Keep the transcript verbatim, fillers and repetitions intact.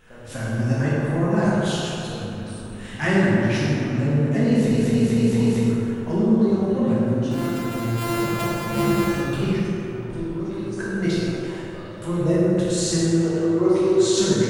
فمن ذلك هو matters. And we shouldn't remember anything, anything, anything, anything, only on the language. For them to send a working surgeon.